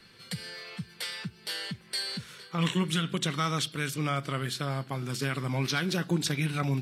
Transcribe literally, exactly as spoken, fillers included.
El club Gel Puigcerdà, després d'una travessa pel desert de molts anys, ha aconseguit remuntar